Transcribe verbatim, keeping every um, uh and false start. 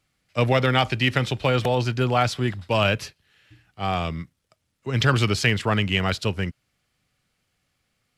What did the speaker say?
of whether or not the defense will play as well as it did last week. But um, in terms of the Saints running game, I still think